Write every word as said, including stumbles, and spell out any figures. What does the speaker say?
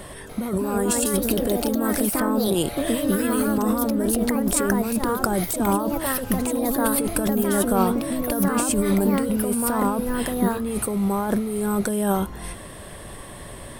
भगवान शिव की प्रतिमा के सामने ये महामृत्युंजय से मंत्र का जाप जोर से करने लगा। तब शिव मंदिर में सांप को मारने आ गया।